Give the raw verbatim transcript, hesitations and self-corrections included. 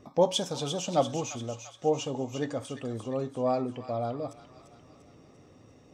Απόψε θα σας δώσω ένα μπούσουλα πώς εγώ βρήκα αυτό το υγρό ή το άλλο ή το παράλληλο.